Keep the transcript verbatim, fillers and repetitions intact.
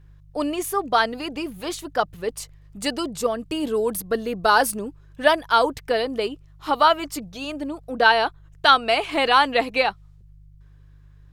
ਉੱਨੀ ਸੌ ਬਨਵੇਂ ਦੇ ਵਿਸ਼ਵ ਕੱਪ ਵਿੱਚ ਜਦੋਂ ਜੌਂਟੀ ਰੋਡਸ ਬੱਲੇਬਾਜ਼ ਨੂੰ ਰਨ ਆਊਟ ਕਰਨ ਲਈ ਹਵਾ ਵਿੱਚ ਗੇਂਦ ਨੂੰ ਉਡਾਇਆ ਤਾਂ ਮੈਂ ਹੈਰਾਨ ਰਹਿ ਗਿਆ।